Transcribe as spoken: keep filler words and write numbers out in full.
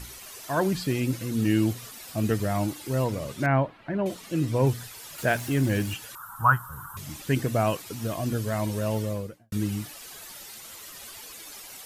are we seeing a new Underground Railroad? Now, I don't invoke that image lightly. Think about the Underground Railroad and the